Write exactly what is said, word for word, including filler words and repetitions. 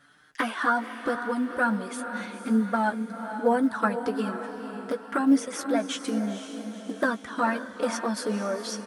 I have but one promise, and but one heart to give. That promise is pledged to me. That heart is also yours.